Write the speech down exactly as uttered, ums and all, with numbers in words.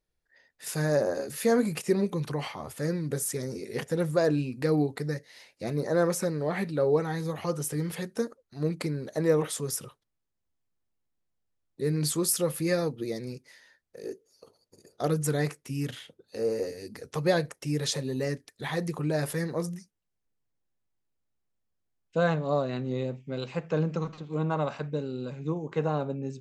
ففي اماكن كتير ممكن تروحها، فاهم؟ بس يعني اختلاف بقى الجو وكده. يعني انا مثلا واحد لو انا عايز اروح اقعد استجم في حته، ممكن اني اروح سويسرا. لان سويسرا فيها يعني آه، ارض زراعيه كتير، آه، طبيعه كتيره، شلالات، الحاجات دي كلها، فاهم قصدي؟ فاهم اه. يعني من الحته اللي انت كنت بتقول ان انا بحب الهدوء وكده، انا بالنسبه